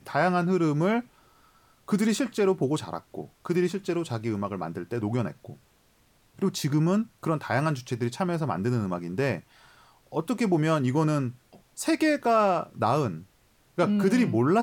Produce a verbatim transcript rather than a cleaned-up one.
다양한 흐름을 그들이 실제로 보고 자랐고 그들이 실제로 자기 음악을 만들 때 녹여냈고 그리고 지금은 그런 다양한 주체들이 참여해서 만드는 음악인데 어떻게 보면 이거는 세계가 낳은 그러니까 음. 그들이 몰랐